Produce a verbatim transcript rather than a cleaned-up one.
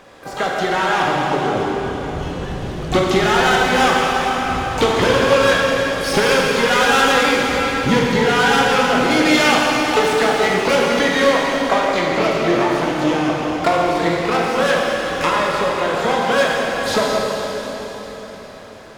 इसका किराया हमको दो, तो किराया दिया तो फिर बोले सिर्फ किराया नहीं, ये किराया जो नहीं दिया उसका इंटरेस्ट भी दियो और इंटरेस्ट भी हासिल किया और उस इंटरेस्ट से आए सौ पैसों से सब